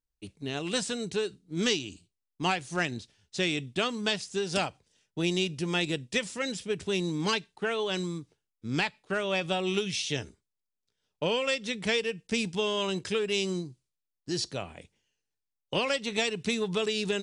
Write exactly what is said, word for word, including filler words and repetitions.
Now listen to me, my friends, so you don't mess this up. We need to make a difference between micro and macro evolution. All educated people, including this guy, all educated people believe in